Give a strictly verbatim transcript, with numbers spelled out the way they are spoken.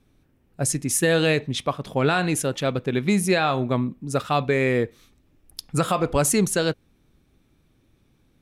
עשיתי סרט, משפחת חולני, סרט שהיה בטלוויזיה, הוא גם זכה ב... זכה בפרסים, סרט